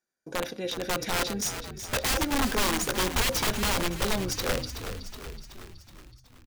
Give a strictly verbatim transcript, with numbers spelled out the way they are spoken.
or definition of intelligence, but everyone agrees that the ability of learning belongs to it.